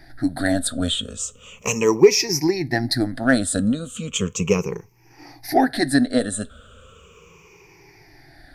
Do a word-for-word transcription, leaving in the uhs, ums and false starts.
who grants wishes, and their wishes lead them to embrace a new future together. Four Kids and It is a